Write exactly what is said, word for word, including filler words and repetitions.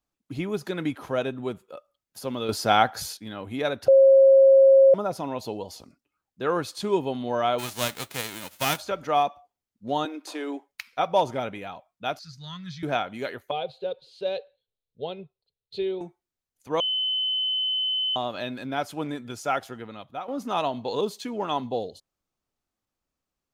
he was going to be credited with some of those sacks. You know, he had a t- some of that's on Russell Wilson. There was two of them where I was like, okay, you know, five-step drop, one, two, that ball's got to be out. That's as long as you have. You got your five steps set, one, two, throw. Um, and, and that's when the, the sacks were given up. That one's not on Bowles. Those two weren't on Bowles.